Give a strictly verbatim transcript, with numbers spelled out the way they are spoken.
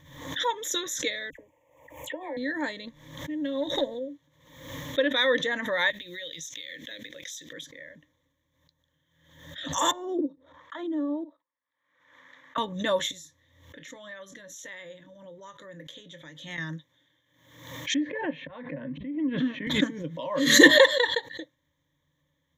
I'm so scared. Sure. You're hiding. I know. But if I were Jennifer, I'd be really scared. I'd be, like, super scared. Oh! I know. Oh, no, she's patrolling. I was gonna say, I want to lock her in the cage if I can. She's got a shotgun. She can just shoot you through the bars.